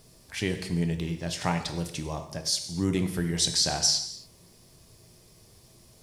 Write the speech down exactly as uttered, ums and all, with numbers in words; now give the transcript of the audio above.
Create a community that's trying to lift you up, that's rooting for your success.